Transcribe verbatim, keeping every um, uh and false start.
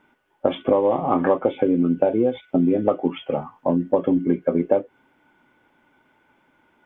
Es troba en roques sedimentàries també en lacustre, on pot omplir cavitats.